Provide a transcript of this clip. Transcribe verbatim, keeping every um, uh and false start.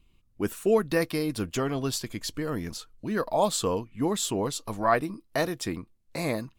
With four decades of journalistic experience, we are also your source of writing, editing, and